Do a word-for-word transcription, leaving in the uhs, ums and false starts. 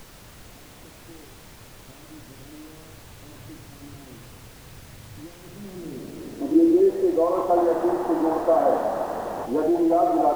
अपने देश के गौरवशाली अतीत से जोड़ता है, यदि याद